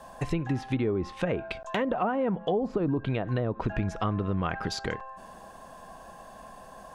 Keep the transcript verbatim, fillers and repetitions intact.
I think this video is fake, and I am also looking at nail clippings under the microscope.